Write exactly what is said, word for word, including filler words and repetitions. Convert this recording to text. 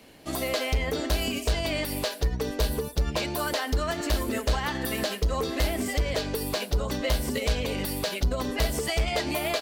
Sereno de ser. E toda noite no meu quarto vem me entorpecer, me entorpecer, me entorpecer, yeah.